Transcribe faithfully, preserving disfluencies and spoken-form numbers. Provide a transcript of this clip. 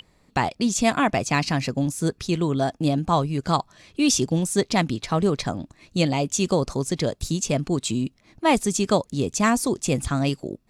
百一千二百家上市公司披露了年报预告，预喜公司占比超六成，引来机构投资者提前布局，外资机构也加速建仓 A 股。